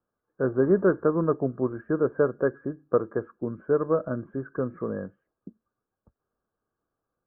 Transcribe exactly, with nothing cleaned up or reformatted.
Es degué tractar d'una composició de cert èxit perquè es conserva en sis cançoners.